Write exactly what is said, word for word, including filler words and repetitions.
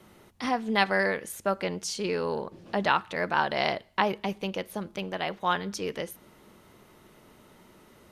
have never spoken to a doctor about it. I, I think it's something that I want to do this